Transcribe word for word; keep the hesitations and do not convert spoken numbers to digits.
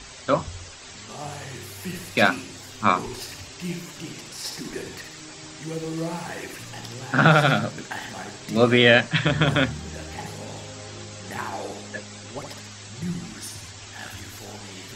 तो क्या? हाँ वो भी है।